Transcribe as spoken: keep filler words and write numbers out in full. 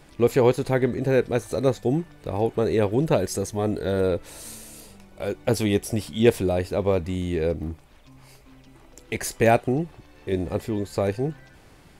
Läuft ja heutzutage im Internet meistens andersrum. Da haut man eher runter, als dass man, äh, also jetzt nicht ihr vielleicht, aber die ähm, Experten, in Anführungszeichen,